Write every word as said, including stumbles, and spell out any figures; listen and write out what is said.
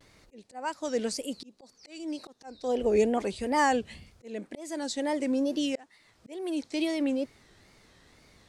El trabajo de los equipos técnicos, tanto del gobierno regional, de la Empresa Nacional de Minería, del Ministerio de Minería,